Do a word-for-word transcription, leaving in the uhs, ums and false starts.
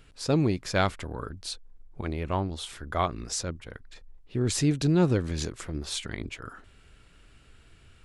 Some weeks afterwards, when he had almost forgotten the subject, he received another visit from the stranger.